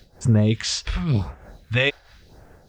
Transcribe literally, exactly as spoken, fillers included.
snakes. They